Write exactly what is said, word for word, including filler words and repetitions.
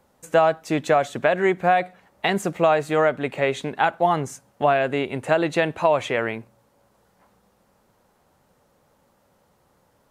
Start to charge the battery pack and supplies your application at once via the intelligent power sharing.